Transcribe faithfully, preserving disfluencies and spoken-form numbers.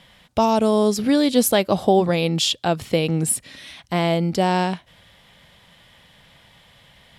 bottles, really just like a whole range of things. And uh,